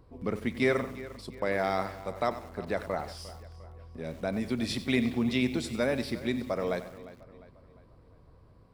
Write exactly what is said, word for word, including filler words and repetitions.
berpikir supaya tetap kerja keras. Ya, dan itu disiplin, kunci itu sebenarnya disiplin kepada life